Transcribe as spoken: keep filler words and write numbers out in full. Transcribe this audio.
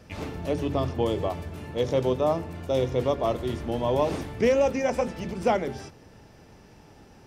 ეს უთანხმოება ეხებოდა და ეხება პარტიის მომავალს. ბელადი რასაც გიბრძანებს